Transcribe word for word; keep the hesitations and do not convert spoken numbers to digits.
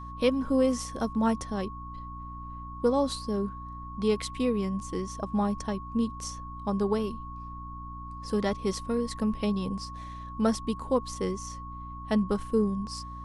Him who is of my type will also the experiences of my type meets on the way, so that his first companions must be corpses and buffoons.